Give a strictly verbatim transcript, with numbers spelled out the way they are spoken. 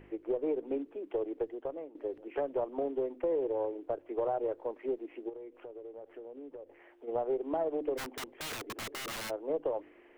di aver mentito ripetutamente, dicendo al mondo intero, in particolare al Consiglio di sicurezza delle Nazioni Unite, di non aver mai avuto l'intenzione di produrre armi atomiche.